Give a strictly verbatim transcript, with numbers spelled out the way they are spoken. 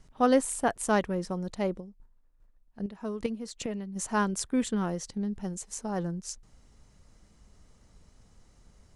Hollis sat sideways on the table, and holding his chin in his hand scrutinized him in pensive silence.